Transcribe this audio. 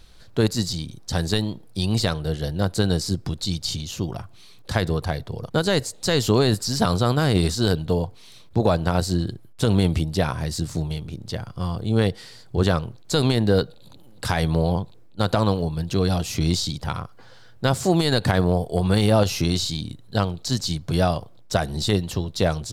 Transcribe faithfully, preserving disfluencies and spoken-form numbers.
对自己产生影响的人，那真的是不计其数啦，太多太多了。那在在所谓的职场上，那也是很多，不管他是正面评价还是负面评价啊，因为我讲正面的楷模，那当然我们就要学习它；那负面的楷模，我们也要学习，让自己不要展现出这样子